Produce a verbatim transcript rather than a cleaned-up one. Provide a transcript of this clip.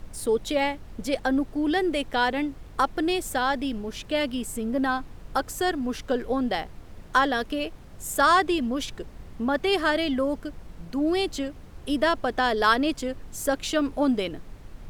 सोचेआ ऐ जे अनुकूलन दे कारण अपने साह् दी मुश्कै गी सिंघना अक्सर मुश्कल होंदा ऐ, हालां के साह् दी मुश्क मते हारे लोक दुएं च इदा पता लाने च सक्षम होंदे न।